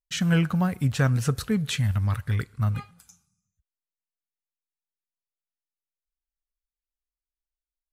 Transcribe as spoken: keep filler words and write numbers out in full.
വിശേഷങ്ങൾക്കുമായി ഈ channel subscribe ചെയ്യാനും മറക്കല്ലേ. നന്ദി.